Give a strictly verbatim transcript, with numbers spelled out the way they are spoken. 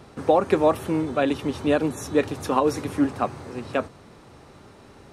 Bord geworfen, weil ich mich nirgends wirklich zu Hause gefühlt habe. Also ich habe